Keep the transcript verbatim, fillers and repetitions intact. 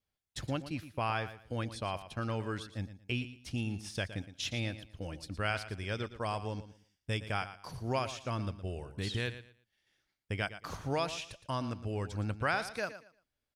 twenty-five points off turnovers and eighteen second chance points. Nebraska, the other problem, they got crushed on the boards. They did. They got crushed on the boards. When Nebraska